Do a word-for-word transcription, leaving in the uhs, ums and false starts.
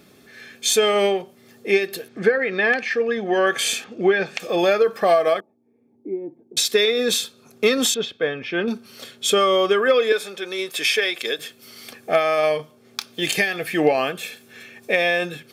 So it very naturally works with a leather product. It stays in suspension, so there really isn't a need to shake it. Uh, you can if you want. And